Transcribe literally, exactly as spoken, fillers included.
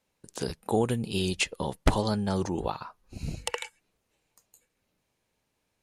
The Golden Age of Polonnaruwa.